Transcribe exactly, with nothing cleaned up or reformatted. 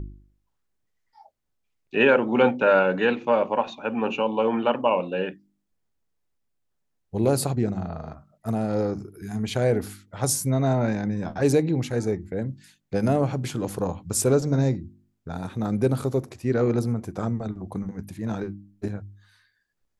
ايه يا رجولة، انت جاي الف- فرح صاحبنا ان شاء الله يوم الاربعاء ولا ايه؟ والله يا صاحبي انا انا يعني مش عارف، حاسس ان انا يعني عايز اجي ومش عايز اجي، فاهم؟ لان انا ما بحبش الافراح، بس لازم أنا اجي. يعني احنا عندنا خطط كتير قوي لازم تتعمل وكنا متفقين عليها.